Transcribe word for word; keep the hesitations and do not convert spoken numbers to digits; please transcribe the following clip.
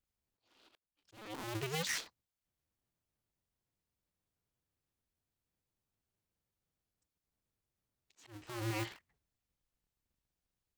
Olabilir. Sen de.